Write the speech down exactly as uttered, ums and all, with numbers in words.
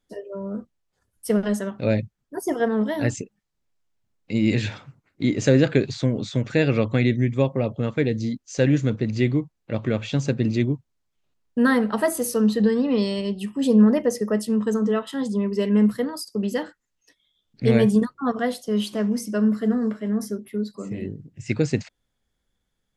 Genre, c'est vrai, ça va. Ouais. Non, c'est vraiment vrai, Ah, hein. c'est- et genre, et ça veut dire que son, son frère, genre, quand il est venu te voir pour la première fois, il a dit Salut, je m'appelle Diego, alors que leur chien s'appelle Diego. Non, en fait, c'est son pseudonyme et du coup, j'ai demandé parce que quand ils me présentaient leur chien, je dis, mais vous avez le même prénom, c'est trop bizarre. Et il m'a Ouais. dit, non, en vrai, je te- je t'avoue, c'est pas mon prénom, mon prénom, c'est autre chose, quoi. Mais C'est c'est quoi cette